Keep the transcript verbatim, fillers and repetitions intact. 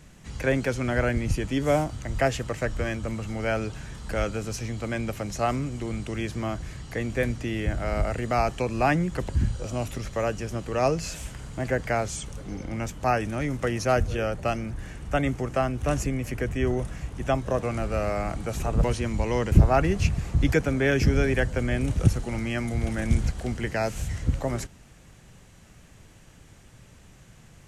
Creiem que és una gran iniciativa, encaixa perfectament amb el model que des de l'Ajuntament defensam, d'un turisme que intenti eh, arribar a tot l'any, que els nostres paratges naturals, en aquest cas un espai, no? I un paisatge tan, tan important, tan significatiu i tan pròtona d'estar de posi en valor a Favarich, i que també ajuda directament a l'economia en un moment complicat com és.